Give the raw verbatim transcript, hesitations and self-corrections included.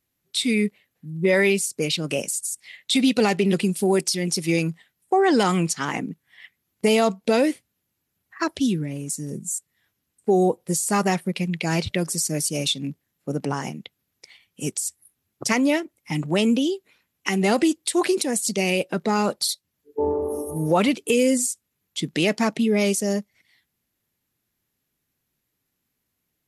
two very special guests, two people I've been looking forward to interviewing for a long time. They are both puppy raisers for the South African Guide Dogs Association for the Blind. It's Tanya and Wendy, and they'll be talking to us today about what it is to be a puppy raiser,